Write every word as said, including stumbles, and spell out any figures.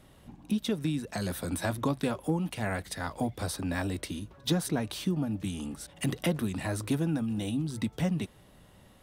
Each of these elephants have got their own character or personality, just like human beings, and Edwin has given them names depending